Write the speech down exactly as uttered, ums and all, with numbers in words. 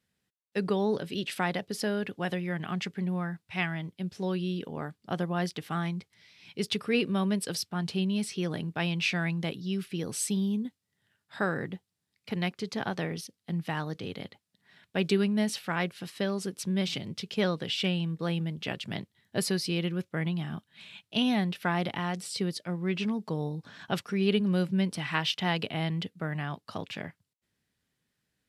The goal of each Fried episode, whether you're an entrepreneur, parent, employee, or otherwise defined, is to create moments of spontaneous healing by ensuring that you feel seen, heard, connected to others, and validated. By doing this, Fried fulfills its mission to kill the shame, blame, and judgment associated with burning out, and Fried adds to its original goal of creating a movement to hashtag end burnout culture.